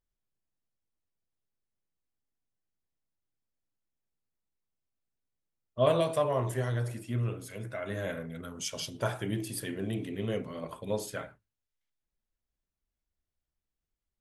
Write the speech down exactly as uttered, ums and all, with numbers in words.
اه لا طبعا في حاجات كتير زعلت عليها، يعني انا مش عشان تحت بيتي سايبيني الجنينه يبقى خلاص يعني.